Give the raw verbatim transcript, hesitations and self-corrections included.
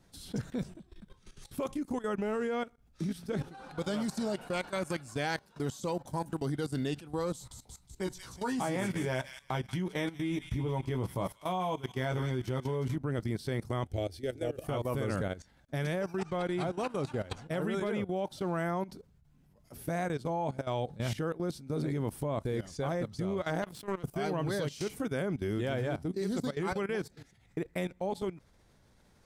Fuck you, Courtyard Marriott. But then you see like fat guys like Zach, they're so comfortable. He does a naked roast. It's crazy. I envy that. I do envy people don't give a fuck. Oh, the gathering of the Juggalos. You bring up the Insane Clown Posse. I've never felt I love thinner. Those guys. And everybody. I love those guys. Everybody really walks around fat as all hell, yeah. shirtless, and doesn't they, give a fuck. They accept I themselves. Do. I have sort of a thing I where I'm wish. just like, good for them, dude. Yeah, yeah. It, it, is, it is what it is. And also,